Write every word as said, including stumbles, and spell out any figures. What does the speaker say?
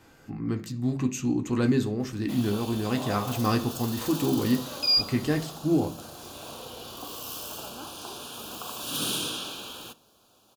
Ma petite boucle autour, autour de la maison, je faisais une heure, une heure et quart, je m'arrête pour prendre des photos, vous voyez, pour quelqu'un qui court.